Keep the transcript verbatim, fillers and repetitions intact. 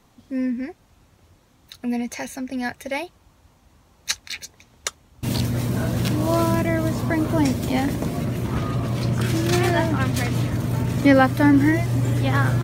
Mm-hmm. I'm going to test something out today. Water was sprinkling. Yeah. My left arm hurts. Your left arm hurts? Yeah.